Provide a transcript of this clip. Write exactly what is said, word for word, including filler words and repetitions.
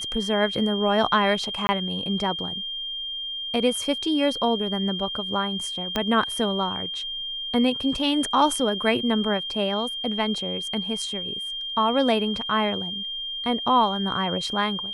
texts preserved in the Royal Irish Academy in Dublin. It is fifty years older than the Book of Leinster, but not so large, and it contains also a great number of tales, adventures, and histories, all relating to Ireland, and all in the Irish language.